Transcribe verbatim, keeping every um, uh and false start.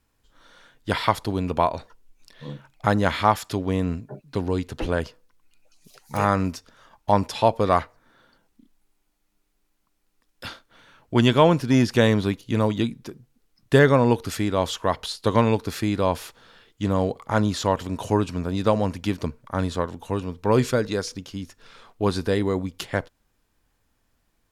you have to win the battle. And you have to win the right to play. And on top of that, when you go into these games, like, you know, you, they're going to look to feed off scraps. They're going to look to feed off, you know, any sort of encouragement. And you don't want to give them any sort of encouragement. But I felt yesterday, Keith, was a day where we kept